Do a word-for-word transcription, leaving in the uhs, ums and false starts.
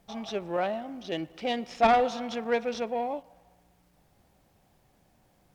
thousands of rams and ten thousands of rivers of oil?